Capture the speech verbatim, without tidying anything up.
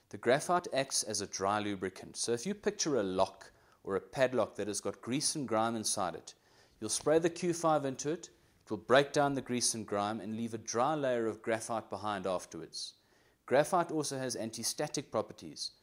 The graphite acts as a dry lubricant. So if you picture a lock or a padlock that has got grease and grime inside it, you'll spray the Q five into it, it will break down the grease and grime and leave a dry layer of graphite behind afterwards. Graphite also has anti-static properties,